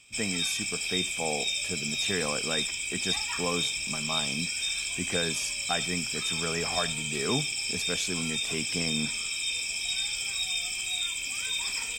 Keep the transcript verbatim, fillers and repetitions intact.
thing is super faithful to the material. It like it just blows my mind because I think it's really hard to do, especially when you're taking